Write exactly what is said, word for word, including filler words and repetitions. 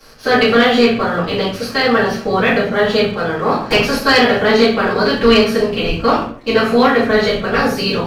So differentiate பண்ணனும். இந்த x square minus four differentiate பண்ணனும். x square differentiate பண்ணும்போது two x ன்னு கிடைக்கும். இந்த four differentiate பண்ணா zero.